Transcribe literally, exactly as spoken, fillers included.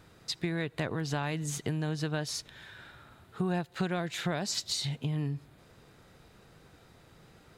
Spirit that resides in those of us who have put our trust in